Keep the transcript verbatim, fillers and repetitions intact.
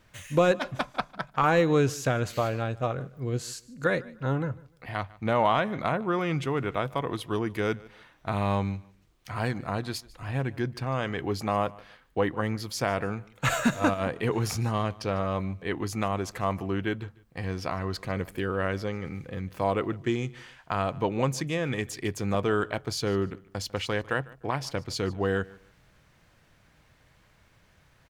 But I was satisfied and I thought it was great. I don't know. Yeah, no, I I really enjoyed it. I thought it was really good. Um, I I just I had a good time. It was not White Rings of Saturn. Uh, it was not um, it was not as convoluted as I was kind of theorizing and, and thought it would be. Uh, but once again, it's it's another episode, especially after last episode, where